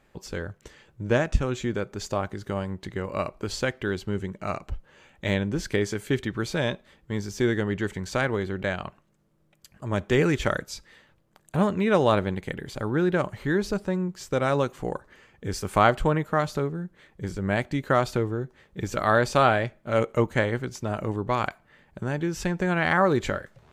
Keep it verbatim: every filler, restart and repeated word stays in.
there, that tells you that the stock is going to go up. The sector is moving up. And in this case, at fifty percent, it means it's either going to be drifting sideways or down. On my daily charts, I don't need a lot of indicators. I really don't. Here's the things that I look for. Is the five twenty crossed over? Is the M A C D crossed over? Is the R S I uh, okay if it's not overbought? And then I do the same thing on an hourly chart.